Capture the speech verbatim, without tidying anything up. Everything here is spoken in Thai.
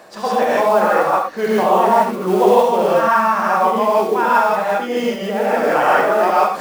ชอบแต่ข้ออะไรครับคือตอนแรกรู้ว่าเปิดห้าครับมีความแฮปปี้มีแฮปปี้หลายๆนะครับ